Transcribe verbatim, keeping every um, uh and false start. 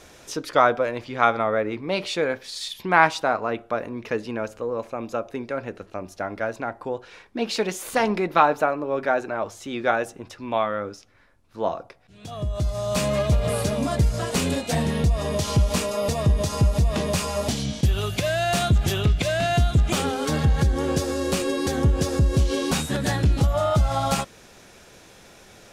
subscribe button if you haven't already. Make sure to smash that like button because, you know, it's the little thumbs up thing. Don't hit the thumbs down, guys. Not cool. Make sure to send good vibes out in the world, guys, and I will see you guys in tomorrow's vlog.